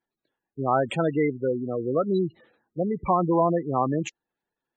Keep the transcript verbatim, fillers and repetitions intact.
You know, I kind of gave the, you know, well, let me let me ponder on it. You know, I'm interested.